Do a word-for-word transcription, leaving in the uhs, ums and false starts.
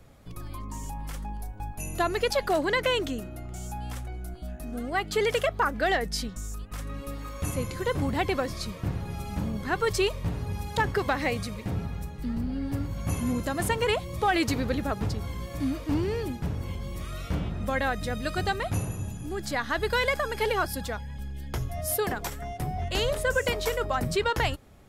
तमे किछ कहूना कहीं मु एक्चुअली टिके पागल अच्छी सेठी गोटे बुढ़ाटे बसची भाबुची ताको बाहाई जीबी मु तम संगे पळी जीबी बोली भाबुची बड़ अजब लोक तमे मु जहा भी कहले तमे खाली हसुच सुन ए सब टेंशन बंचिबा पई